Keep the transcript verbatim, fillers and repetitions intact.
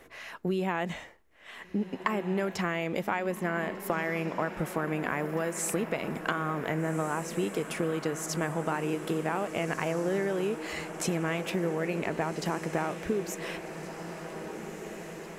We had, I had no time. If I was not flyering or performing, I was sleeping. Um, and then the last week, it truly just, my whole body gave out. And I literally, T M I, trigger warning, about to talk about poops,